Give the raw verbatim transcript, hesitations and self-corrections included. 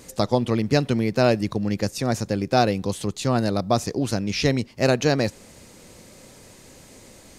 contro l'impianto militare di comunicazione satellitare in costruzione nella base U S A Niscemi era già emersa